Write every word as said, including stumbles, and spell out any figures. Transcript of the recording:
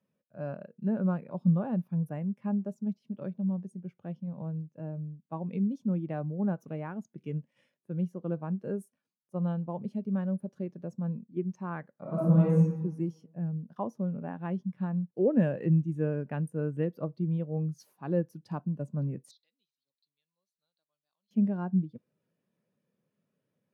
äh, ne, immer auch 'n Neuanfang sein kann, das möchte ich mit euch noch mal 'n bisschen besprechen und, ähm, warum eben nicht nur jeder Monats oder Jahresbeginn für mich so relevant ist, sondern warum ich halt die Meinung vertrete, dass man jeden Tag was Neues für sich, ähm, rausholen oder erreichen kann, ohne in diese ganze Selbstoptimierungsfalle zu tappen, dass man jetzt ständig hingeraten, wie ich